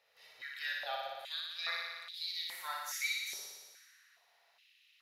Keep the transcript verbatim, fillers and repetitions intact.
You get Apple CarPlay, heated front seats,